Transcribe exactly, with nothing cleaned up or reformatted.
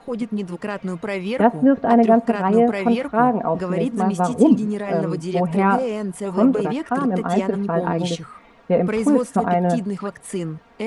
проходит недвукратную проверку, а трехкратную проверку, говорит заместитель генерального директора ГНЦВБ «Вектор» Татьяна Непомнящих. Производство пептидных вакцин